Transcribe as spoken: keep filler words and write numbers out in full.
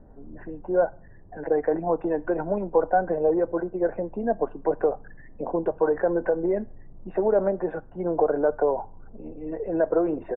En definitiva, el radicalismo tiene actores muy importantes en la vida política argentina, por supuesto en Juntos por el Cambio también, y seguramente eso tiene un correlato en la provincia.